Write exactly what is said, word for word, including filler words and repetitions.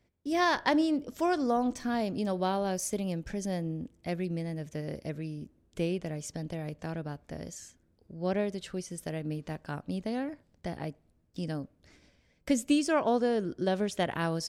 Yeah, I mean, for a long time, you know, while I was sitting in prison, every minute of the every day that I spent there, I thought about this. What are the choices that I made that got me there? That I, you know, because these are all the levers that I was